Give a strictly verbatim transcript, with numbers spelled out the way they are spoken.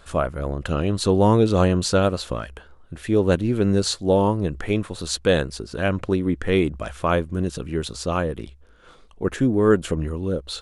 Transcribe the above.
five Valentine, so long as I am satisfied, and feel that even this long and painful suspense is amply repaid by five minutes of your society, or two words from your lips.